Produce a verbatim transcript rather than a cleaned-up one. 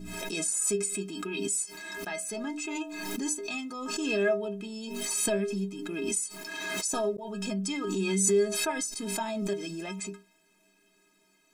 is sixty degrees. By symmetry, this angle here would be thirty degrees. So what we can do is uh, first to find the electric